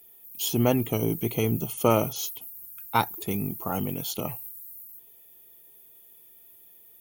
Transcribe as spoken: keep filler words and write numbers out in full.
Semenko became the first acting Prime Minister.